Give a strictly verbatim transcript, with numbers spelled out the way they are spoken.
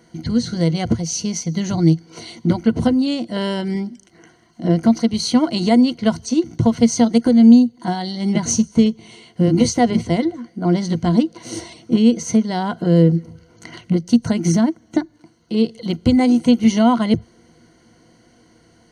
tous, vous allez apprécier ces deux journées. Donc le premier euh, euh, contribution est Yannick Lorty, professeur d'économie à l'université euh, Gustave Eiffel, dans l'est de Paris. Et c'est là euh, le titre exact et les pénalités du genre à l'époque.